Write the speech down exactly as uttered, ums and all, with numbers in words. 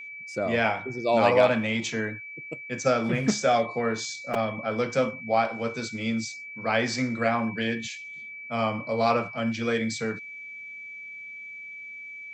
So yeah, this is all not I got. A lot of nature. It's a link style course. Um, I looked up what, what this means. Rising ground ridge, um, a lot of undulating surface.